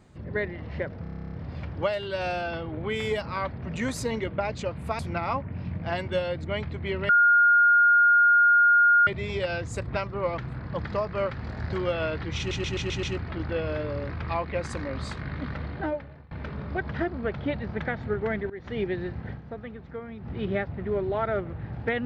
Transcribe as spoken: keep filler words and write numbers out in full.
ready to ship? Well, uh, we are producing a batch of five now, and uh, it's going to be ready uh, September or October to uh, to ship, ship, ship, ship to the our customers. Now, what type of a kit is the customer going to receive? Is it something that's going, he has to do a lot of bend